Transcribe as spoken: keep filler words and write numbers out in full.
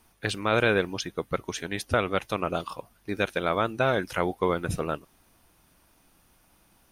Es madre del músico percusionista Alberto Naranjo, líder de la banda El Trabuco Venezolano.